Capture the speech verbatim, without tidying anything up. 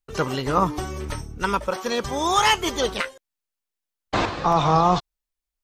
நம்ம பிரச்சனையை பூரா தீர்த்து வைக்கலாம். ஆஹா,